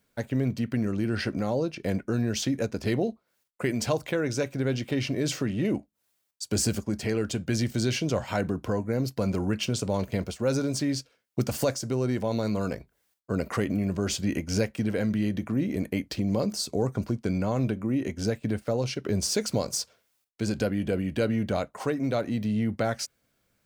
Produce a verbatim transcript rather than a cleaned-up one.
acumen, deepen your leadership knowledge, and earn your seat at the table? Creighton's healthcare executive education is for you. Specifically tailored to busy physicians, our hybrid programs blend the richness of on-campus residencies with the flexibility of online learning. Earn a Creighton University Executive M B A degree in eighteen months or complete the non-degree Executive Fellowship in six months. Visit www.creighton.edu backslash